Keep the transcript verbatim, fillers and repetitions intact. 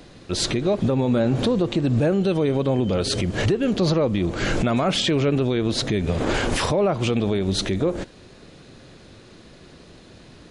do momentu, do kiedy będę wojewodą lubelskim. Gdybym to zrobił na maszcie Urzędu Wojewódzkiego, w holach Urzędu Wojewódzkiego,